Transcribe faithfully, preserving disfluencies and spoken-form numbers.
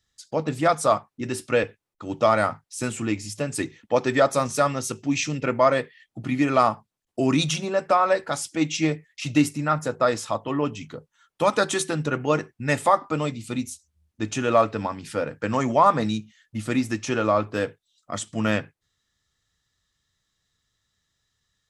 Poate viața e despre căutarea sensului existenței. Poate viața înseamnă să pui și o întrebare cu privire la originile tale ca specie și destinația ta eschatologică. Toate aceste întrebări ne fac pe noi diferiți de celelalte mamifere. Pe noi oamenii diferiți de celelalte, aș spune,